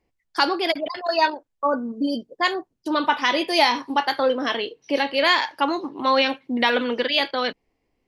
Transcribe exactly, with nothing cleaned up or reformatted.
Kamu kira-kira mau yang mau di kan cuma empat hari tuh ya, empat atau lima hari. Kira-kira kamu mau yang di dalam negeri atau